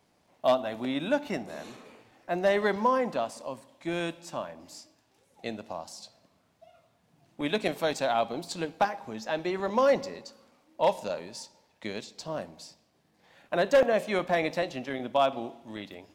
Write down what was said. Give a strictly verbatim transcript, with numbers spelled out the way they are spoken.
aren't they? We look in them and they remind us of good times in the past. We look in photo albums to look backwards and be reminded of those good times. And I don't know if you were paying attention during the Bible reading